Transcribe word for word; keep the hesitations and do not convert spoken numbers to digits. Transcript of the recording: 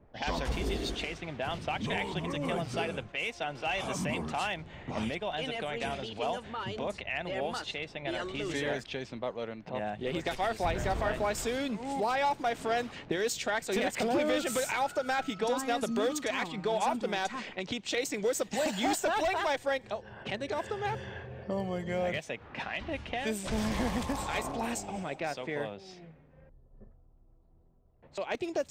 Perhaps Arteezy just chasing him down. Sakshka actually gets a kill inside of the base on Zai at the same time. And Miguel ends up going down as well. Book and Wolves chasing an Arteezy. Fear is chasing back right on the top. Yeah, yeah, he's got Firefly. He's got Firefly soon. Fly off, my friend. There is track, so he has complete vision, but off the map he goes now. The birds could actually go off the map and keep chasing. Where's the blink? Use the blink, my friend. Oh, can they go off the map? Oh my god. I guess they kind of can. Ice Blast. Oh my god, so Fear. Close. So I think that's